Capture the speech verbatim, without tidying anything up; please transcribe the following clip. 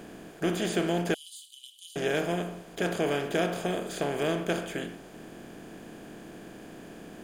Lotissement Terrière, quatre-vingt-quatre, cent vingt Pertuis